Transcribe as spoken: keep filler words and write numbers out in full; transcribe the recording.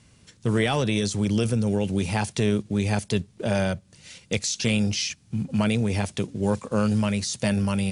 The reality is we live in the world. We have to, we have to uh, exchange money. We have to work, earn money, spend money.